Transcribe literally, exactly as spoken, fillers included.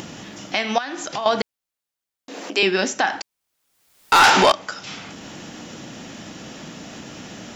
And once all they, they will start artwork.